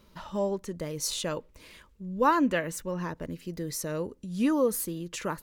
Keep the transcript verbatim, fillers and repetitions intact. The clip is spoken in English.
whole today's show. Wonders will happen if you do so. You will see, trust